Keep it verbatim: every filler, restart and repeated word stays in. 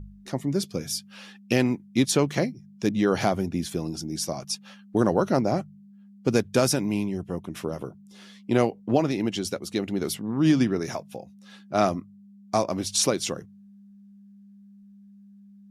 come from this place. And it's okay that you're having these feelings and these thoughts. We're going to work on that, but that doesn't mean you're broken forever. You know, one of the images that was given to me that was really, really helpful. Um, I'll, I mean, slight story.